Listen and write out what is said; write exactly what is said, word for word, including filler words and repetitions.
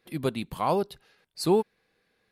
über die Braut, so